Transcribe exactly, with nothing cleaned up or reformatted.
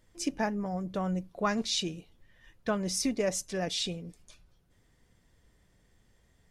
principalement dans le Guangxi, dans le sud-est de la Chine.